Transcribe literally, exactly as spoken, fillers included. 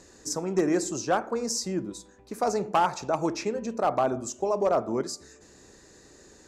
São endereços já conhecidos, que fazem parte da rotina de trabalho dos colaboradores